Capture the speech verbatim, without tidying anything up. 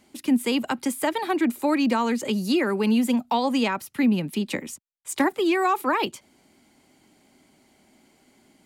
can save up to seven hundred forty dollars a year when using all the app's premium features. Start the year off right.